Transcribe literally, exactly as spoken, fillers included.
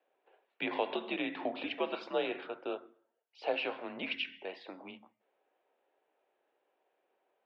Би хотод ирээд хөглөж боловсноо ярихад сайшаахан нэг ч байсангүй.